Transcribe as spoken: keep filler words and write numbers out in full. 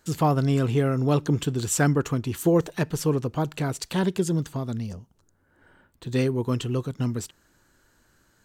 This is Father Neil here, and welcome to the December twenty-fourth episode of the podcast Catechism with Father Neil. Today we're going to look at Numbers